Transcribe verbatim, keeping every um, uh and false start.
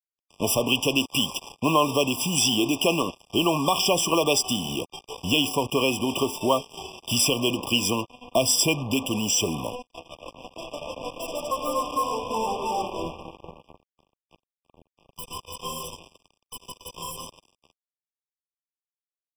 On fabriqua des piques, on enleva des fusils et des canons, et l'on marcha sur la Bastille, vieille forteresse d'autrefois qui servait de prison à sept détenus seulement.